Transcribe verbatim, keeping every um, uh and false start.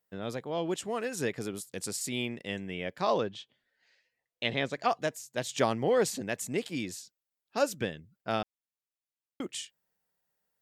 And I was like, well, which one is it? Because it was it's a scene in the uh, college. And Hannah's like, oh, that's that's John Morrison. That's Nikki's husband. Uh, Pooch.